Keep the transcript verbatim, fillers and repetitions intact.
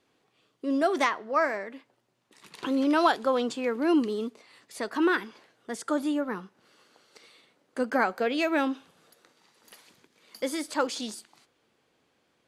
You know that word. And you know what going to your room means. So come on. Let's go to your room. Good girl. Go to your room. This is Toshi's